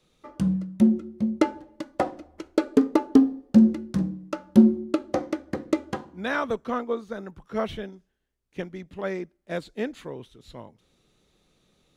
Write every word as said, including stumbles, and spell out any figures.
Now the congas and the percussion can be played as intros to songs.